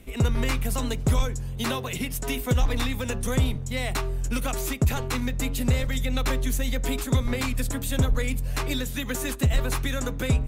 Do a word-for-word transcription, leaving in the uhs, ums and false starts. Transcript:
into me cause I'm the GOAT. You know it hits different, I've been living a dream. Yeah, look up sick cut in the dictionary and I bet you see a picture of me. Description it reads, illest lyricist to ever spit on the beat.